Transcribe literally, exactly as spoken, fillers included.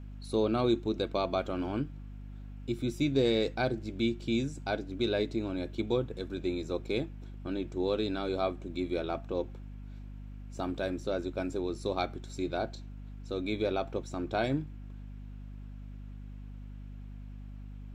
So now we put the power button on. If you see the R G B keys, R G B lighting on your keyboard, everything is okay. No need to worry. Now you have to give your laptop some time. So as you can see, I was so happy to see that. So give your laptop some time.